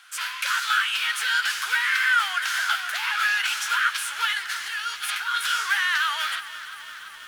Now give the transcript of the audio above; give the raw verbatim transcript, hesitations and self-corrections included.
Got my ear to the ground. A parody drops when the news comes around.